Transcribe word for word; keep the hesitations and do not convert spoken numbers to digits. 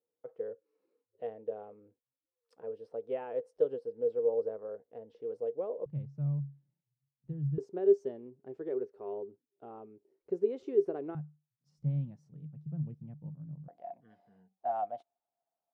doctor, and um, I was just like, yeah, it's still just as miserable as ever. And she was like, well, okay, so there's this medicine, I forget what it's called, because um, the issue is that I'm not staying asleep. I keep on waking up over and over again. Mm-hmm. Um, and